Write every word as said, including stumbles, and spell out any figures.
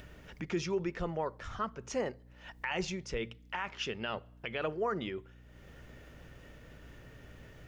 because you will become more competent as you take action. Now, I gotta warn you,